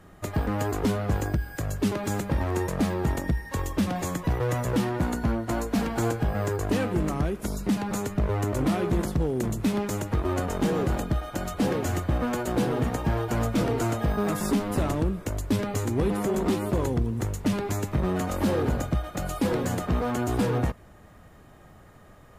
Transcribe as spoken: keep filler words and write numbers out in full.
Every night when I get home, home, home, home, home, I sit down and wait for the phone. Phone, phone, phone.